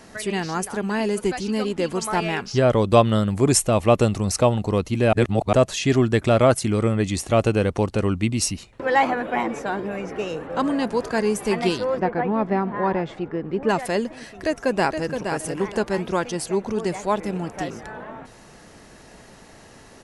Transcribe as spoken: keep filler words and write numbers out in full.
acțiunea noastră, mai ales de tinerii de vârsta mea. Iar o doamnă în vârstă, aflată într-un scaun cu rotile, a democratat șirul declarațiilor înregistrate de reporterul B B C. Am un nepot care este gay. Dacă nu aveam, oare aș fi gândit la fel? Cred că da, Cred pentru că, da, că se luptă pentru acest lucru de foarte mult timp.